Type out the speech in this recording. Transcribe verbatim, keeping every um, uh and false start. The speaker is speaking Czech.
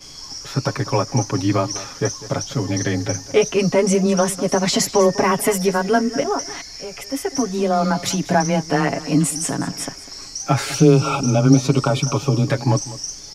se tak jako letmo podívat, jak pracují někde jinde. Jak intenzivní vlastně ta vaše spolupráce s divadlem byla? Jak jste se podílel na přípravě té inscenace? Asi nevím, jestli dokážu posoudit, jak moc